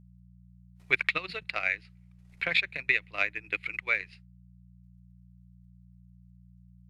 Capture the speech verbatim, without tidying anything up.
With closer ties, pressure can be applied in different ways.